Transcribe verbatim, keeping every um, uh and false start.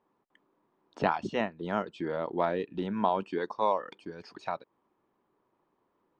甲线鳞耳蕨为鳞毛蕨科耳蕨属下的一个种。